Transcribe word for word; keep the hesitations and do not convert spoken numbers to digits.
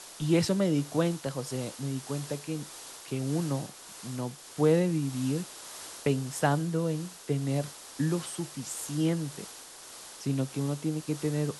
Y eso me di cuenta, José, me di cuenta que, que uno no puede vivir pensando en tener lo suficiente, sino que uno tiene que tener